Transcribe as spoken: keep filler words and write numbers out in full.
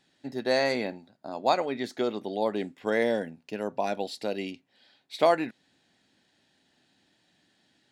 today, and uh, why don't we just go to the Lord in prayer and get our Bible study started.